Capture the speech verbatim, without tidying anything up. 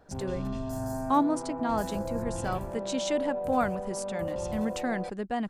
was doing, almost acknowledging to herself that she should have borne with his sternness in return for the benefit